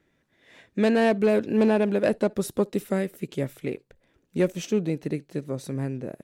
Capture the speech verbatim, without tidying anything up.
Men när, jag blev, men när den blev etta på Spotify fick jag flipp. Jag förstod inte riktigt vad som hände.